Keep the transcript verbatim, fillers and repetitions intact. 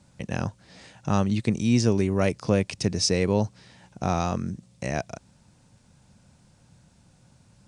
right now. Um, you can easily right-click to disable. Um,